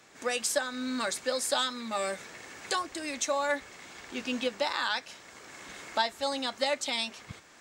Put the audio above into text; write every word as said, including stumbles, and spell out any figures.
break something or spill something or don't do your chore, you can give back by filling up their tank.